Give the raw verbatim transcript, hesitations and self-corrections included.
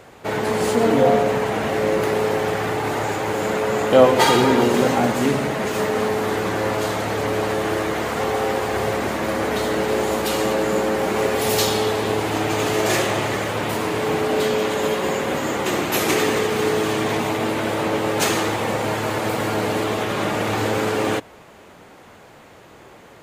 Eu tenho aqui.